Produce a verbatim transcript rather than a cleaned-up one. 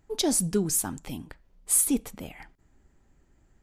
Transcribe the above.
Just do something. Sit there.